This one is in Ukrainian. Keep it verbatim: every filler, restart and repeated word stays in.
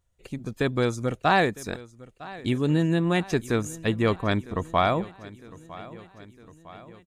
які до тебе звертаються, і вони не мечаться з Ideal Client Profile,